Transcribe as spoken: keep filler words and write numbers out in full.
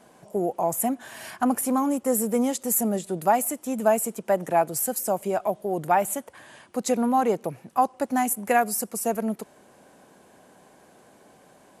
около осем, а максималните за деня ще са между двайсет и двайсет и пет градуса, в София около двайсет, по Черноморието от петнайсет градуса по северното